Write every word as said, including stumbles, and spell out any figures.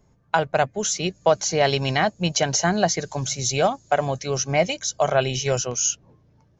El prepuci pot ser eliminat mitjançant la circumcisió per motius mèdics o religiosos.